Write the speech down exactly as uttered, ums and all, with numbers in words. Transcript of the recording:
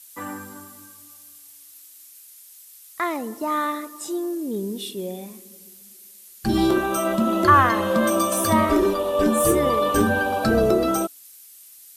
按压睛明穴，一、二、三、四、五。